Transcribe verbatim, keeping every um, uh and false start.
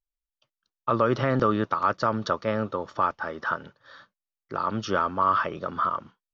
阿女聽到要打針就驚到發蹄騰，攬住阿媽係咁喊